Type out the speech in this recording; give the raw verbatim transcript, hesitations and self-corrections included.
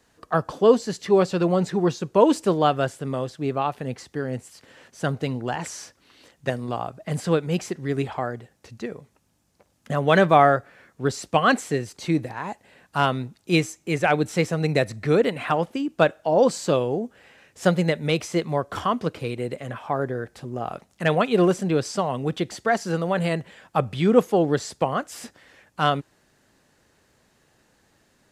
are closest to us, are the ones who were supposed to love us the most, we have often experienced something less than love. And so it makes it really hard to do. Now, one of our responses to that um, is, is, I would say, something that's good and healthy, but also something that makes it more complicated and harder to love. And I want you to listen to a song which expresses, on the one hand, a beautiful response. Um,